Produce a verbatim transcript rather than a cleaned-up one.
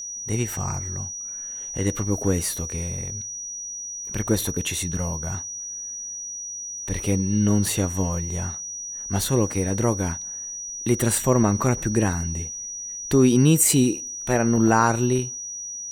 devi farlo. Ed è proprio questo che, per questo che ci si droga, perché non si ha voglia, ma solo che la droga li trasforma ancora più grandi. Tu inizi per annullarli